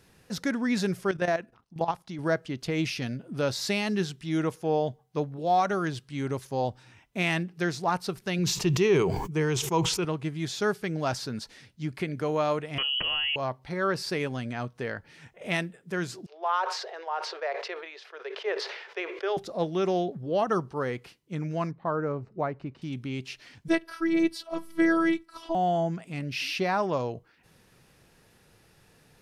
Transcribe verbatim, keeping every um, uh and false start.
There's good reason for that lofty reputation. The sand is beautiful, the water is beautiful, and there's lots of things to do. There's folks that'll give you surfing lessons. You can go out and uh, parasailing out there. And there's lots and lots of activities for the kids. They built a little water break in one part of Waikiki Beach that creates a very calm and shallow